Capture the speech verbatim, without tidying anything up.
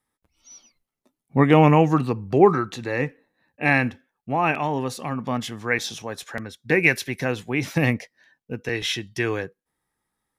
We're going over the border today and why all of us aren't a bunch of racist white supremacist bigots because we think that they should do it.